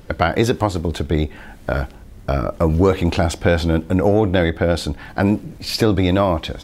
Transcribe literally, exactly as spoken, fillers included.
about, is it possible to be a, a, a working class person, an ordinary person, and still be an artist?